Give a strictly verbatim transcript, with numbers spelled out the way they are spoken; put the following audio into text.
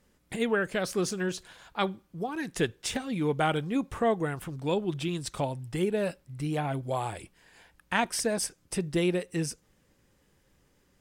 Hey, Rarecast listeners, I wanted to tell you about a new program from Global Genes called Data D I Y. Access to data is